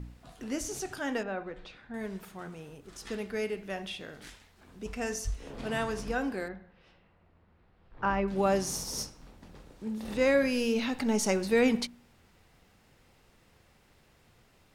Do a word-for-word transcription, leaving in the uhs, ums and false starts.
This is a kind of a return for me. It's been a great adventure because when I was younger, I was very, how can I say, I was very